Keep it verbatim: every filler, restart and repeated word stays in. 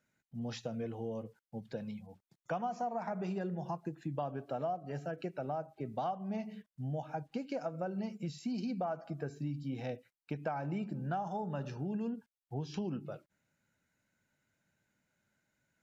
मुश्तमिल हो और मुब्तनी हो। कमा सर्रह बिही अल-मुहक्किक फी बाब तलाक, जैसा कि तलाक के बाब में मुहक्किक अव्वल ने इसी ही बात की तस्रीह की है कि तालीक ना हो मजहूलुल हुसूल पर।